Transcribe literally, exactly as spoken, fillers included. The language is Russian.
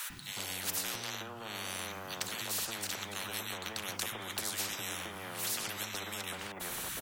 И в целом